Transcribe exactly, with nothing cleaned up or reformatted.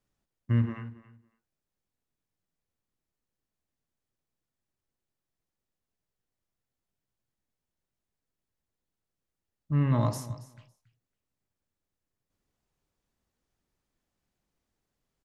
Uhum. Nossa.